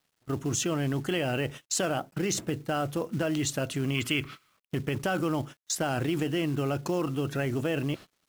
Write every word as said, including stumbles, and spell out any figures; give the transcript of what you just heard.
propulsione nucleare sarà rispettato dagli Stati Uniti. Il Pentagono sta rivedendo l'accordo tra i governi